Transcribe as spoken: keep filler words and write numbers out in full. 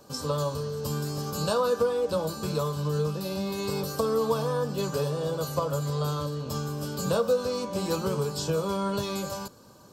Love, now I pray don't be unruly, for when you're in a foreign land, now believe me you'll rue it surely.